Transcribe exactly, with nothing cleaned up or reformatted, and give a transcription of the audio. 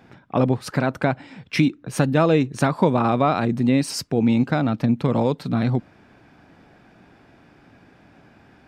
Alebo skrátka, či sa ďalej zachováva aj dnes spomienka na tento rod, na jeho